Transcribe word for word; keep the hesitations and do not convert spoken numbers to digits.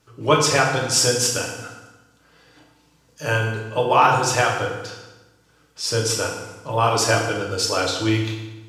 What's happened since then? And a lot has happened since then. A lot has happened in this last week.